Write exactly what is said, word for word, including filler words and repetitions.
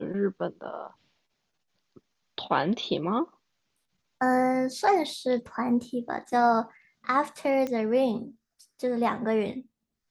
日本的团体吗？呃，算是团体吧，叫 After the Rain，就是两个人。